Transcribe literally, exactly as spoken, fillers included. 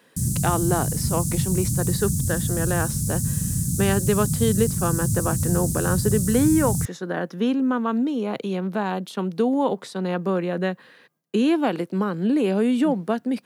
alla saker som listades upp där som jag läste. Men det var tydligt för mig att det varit en obalans. Och det blir ju också så där att vill man vara med i en värld som då också när jag började är väldigt manlig. Jag har ju jobbat mycket